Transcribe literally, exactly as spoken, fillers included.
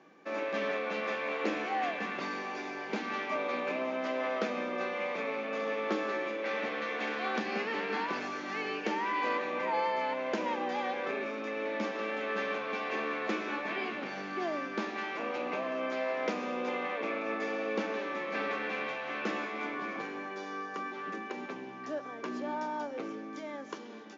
Quit my job as a dancer.